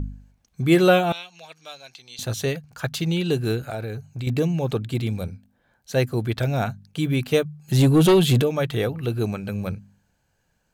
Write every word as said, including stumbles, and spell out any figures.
बिरलाआ महात्मा गान्धीनि सासे खाथिनि लोगो आरो दिदोम मददगिरिमोन, जायखौ बिथाङा गिबि खेब जिगुजौ जिद' मायथाइयाव लोगो मोनदोंमोन।